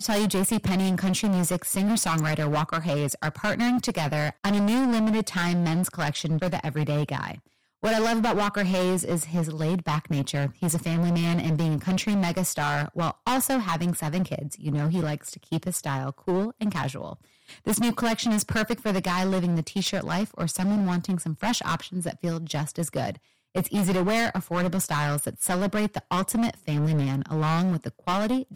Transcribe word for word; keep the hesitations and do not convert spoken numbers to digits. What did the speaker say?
tell you JCPenney and country music singer-songwriter Walker Hayes are partnering together on a new limited-time men's collection for the everyday guy. What I love about Walker Hayes is his laid-back nature. He's a family man and being a country megastar while also having seven kids. You know he likes to keep his style cool and casual. This new collection is perfect for the guy living the t-shirt life or someone wanting some fresh options that feel just as good. It's easy to wear, affordable styles that celebrate the ultimate family man along with the quality,